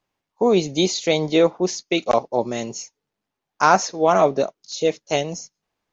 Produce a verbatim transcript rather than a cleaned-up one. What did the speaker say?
“Who is this stranger who speaks of omens?” asked one of the chieftains.